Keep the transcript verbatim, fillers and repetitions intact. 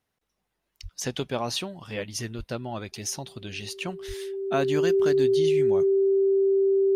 Cette opération, réalisée notamment avec les centres de gestion, a duré près de dix-huit mois.